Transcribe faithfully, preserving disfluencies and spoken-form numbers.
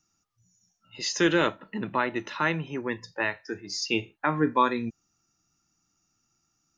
He stood up, and by the time he went back to his seat everybody